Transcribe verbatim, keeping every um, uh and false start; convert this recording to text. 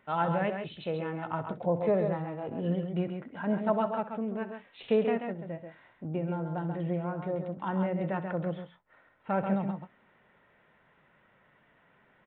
acayip bir şey yani, artık korkuyoruz yani. Bir, hani sabah kalktığımda şey derse bize, biraz ben bir rüya gördüm. Anne bir dakika dur, sakin ol.